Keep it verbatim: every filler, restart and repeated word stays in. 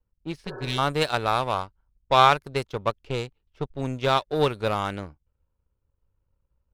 इस ग्रांऽ दे अलावा पार्क दे चबक्खै छपुंजा होर ग्रांऽ न।